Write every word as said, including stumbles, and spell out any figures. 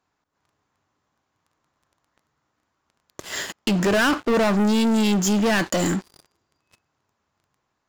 Игра уравнение девятое.